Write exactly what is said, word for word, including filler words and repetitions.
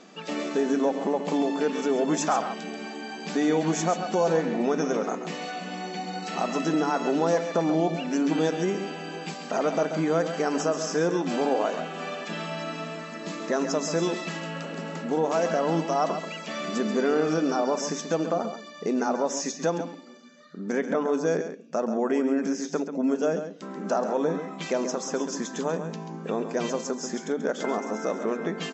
এই যে লক্ষ লক্ষ লোকের যে অভিশাপ, এই অভিশাপ তো আর ঘুমাইতে দেবে না। আর যদি না ঘুমায় একটা লোক দীর্ঘমেয়াদী, তাহলে তার কি হয়, ক্যান্সার সেল বড় হয়। ক্যান্সার সেল বড় হয় কারণ তার যে ব্রেনের যে নার্ভাস সিস্টেমটা, এই নার্ভাস সিস্টেম ব্রেকডাউন হয়ে যায়, তার বডি ইমিউনিটি সিস্টেম কমে যায়, যার ফলে ক্যান্সার সেল সৃষ্টি হয় এবং ক্যান্সার সেল সৃষ্টি হলে একসময় আস্তে আস্তে আলটিমেটলি